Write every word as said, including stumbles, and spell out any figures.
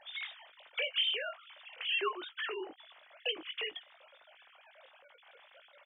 Picture shows two instant.